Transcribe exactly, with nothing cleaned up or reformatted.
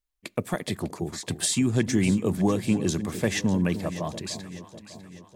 a practical course to pursue her dream of working as a professional makeup artist.